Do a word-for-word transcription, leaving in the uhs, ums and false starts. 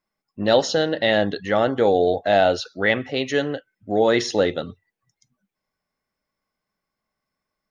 Nelson and John Dole as Rampagin' Roy Slavin.